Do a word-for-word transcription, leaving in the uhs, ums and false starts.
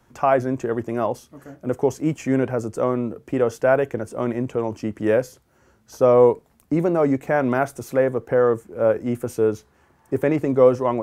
ties into everything else. Okay. And of course, each unit has its own pedostatic and its own internal G P S. So even though you can master slave a pair of uh, ephyses, if anything goes wrong